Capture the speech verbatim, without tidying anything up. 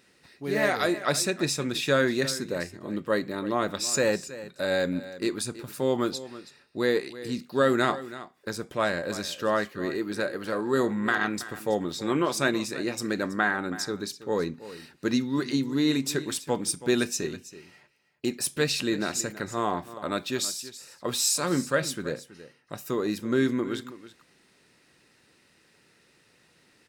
Yeah, I, I said this on the show yesterday, on the Breakdown Live. I said um, it was a performance where he's grown up as a player, as a striker. It was a, it was a real man's performance. And I'm not saying he's, he hasn't been a man until this point, but he re- he really took responsibility, especially in that second half. And I just, I was so impressed with it. I thought his movement was